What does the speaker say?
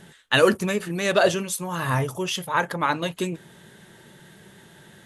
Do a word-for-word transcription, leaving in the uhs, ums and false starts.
انا قلت مية في المية بقى جون سنو هيخش في عركه مع النايت كينج.